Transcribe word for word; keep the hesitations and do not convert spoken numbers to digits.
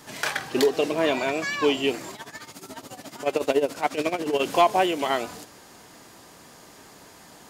chỉ lụa tao nó hay làm ăn chui riêng và tao thấy là khắp cho nó lụa cọp hay mà ăn